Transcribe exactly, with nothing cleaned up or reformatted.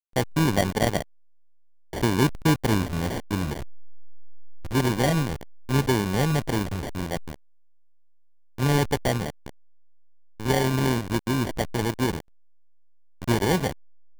Vendetta. Lucu terima inna. Gurigan, mudunan terima. Melekatan. Yalmu guru tak terlegur. Gurada.